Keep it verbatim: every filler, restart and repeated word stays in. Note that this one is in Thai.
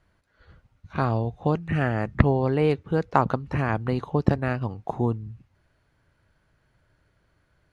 เขาค้นหาโทรเลขเพื่อตอบคำถามในโฆษณาของคุณ